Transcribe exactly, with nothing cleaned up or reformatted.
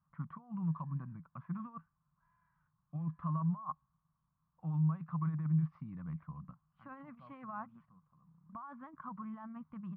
kötü olduğunu kabul etmek aşırı zor. Ortalama olmayı kabul edebilirsin yine belki orada. Şöyle bir şey var. Bazen kabullenmek de bir